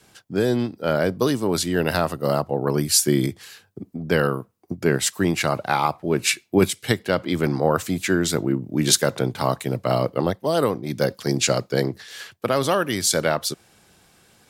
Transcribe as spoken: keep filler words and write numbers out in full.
Then uh, I believe it was a year and a half ago, Apple released the their their screenshot app, which which picked up even more features that we we just got done talking about. I'm like, well, I don't need that clean shot thing, but I was already set apps